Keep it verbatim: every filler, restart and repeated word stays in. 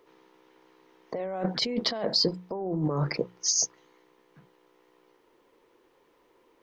There are two types of bull markets.